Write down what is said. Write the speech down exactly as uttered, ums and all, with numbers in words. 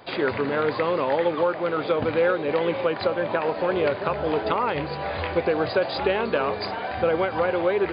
Here from Arizona, all award winners over there, and they'd only played Southern California a couple of times, but they were such standouts that I went right away to